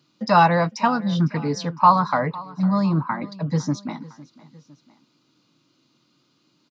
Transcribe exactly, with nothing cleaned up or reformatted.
the daughter of television producer Paula Hart and William Hart, a businessman.